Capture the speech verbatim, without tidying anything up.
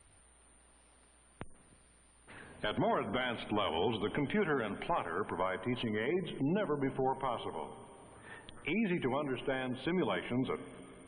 At more advanced levels, the computer and plotter provide teaching aids never before possible. Easy to understand simulations at